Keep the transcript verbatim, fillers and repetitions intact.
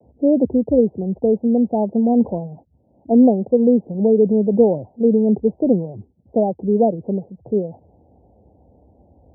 Here the two policemen stationed themselves in one corner, and Lynx and Lucian waited near the door leading into the sitting room, so as to be ready for Missus Clear.